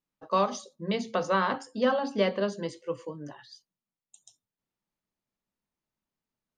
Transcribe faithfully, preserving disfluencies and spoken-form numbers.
acords més pesats i a les lletres més profundes.